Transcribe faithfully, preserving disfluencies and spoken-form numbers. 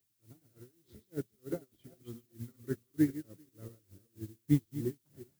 Ahora, sí, ahora, si nos recurren a palabras difíciles,